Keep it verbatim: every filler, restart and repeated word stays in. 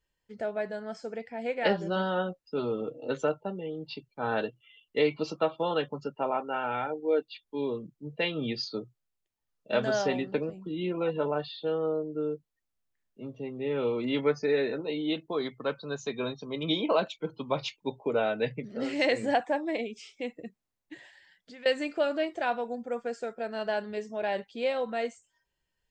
Então vai dando uma sobrecarregada, né. Exato, exatamente, cara. E aí que você tá falando, né, quando você tá lá na água, tipo, não tem isso. É você Não, ali não tem. tranquila, relaxando, entendeu? E você e pô, e por a piscina ser grande também, ninguém ia lá te perturbar, te procurar, né, então assim Exatamente. De vez em quando entrava algum professor para nadar no mesmo horário que eu, mas